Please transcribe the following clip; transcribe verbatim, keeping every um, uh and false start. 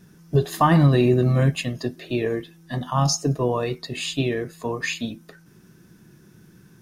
But finally the merchant appeared and asked the boy to shear four sheep.